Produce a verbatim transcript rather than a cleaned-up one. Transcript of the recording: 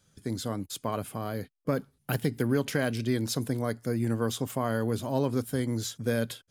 things on Spotify. But I think the real tragedy in something like the Universal Fire was all of the things that